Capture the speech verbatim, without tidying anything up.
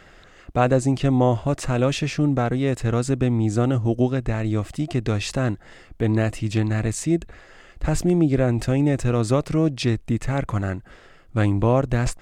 بعد از اینکه ماه‌ها تلاششون برای اعتراض به میزان حقوق دریافتی که داشتن به نتیجه نرسید، تصمیم میگیرن تا این اعتراضات رو جدی‌تر کنن و این بار دست